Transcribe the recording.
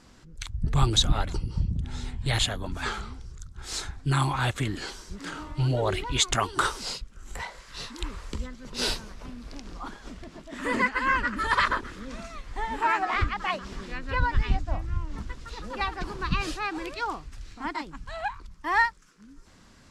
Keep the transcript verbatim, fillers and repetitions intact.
bunks are Yasagomba. Now I feel more strong.